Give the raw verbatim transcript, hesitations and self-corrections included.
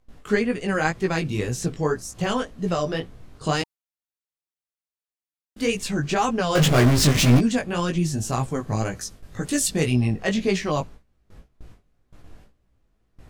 Creative Interactive Ideas supports talent development, client updates her job knowledge by researching new technologies and software products, participating in educational